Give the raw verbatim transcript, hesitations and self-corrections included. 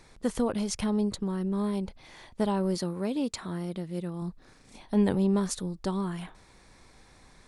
The thought has come into my mind that I was already tired of it all, and that we must all die.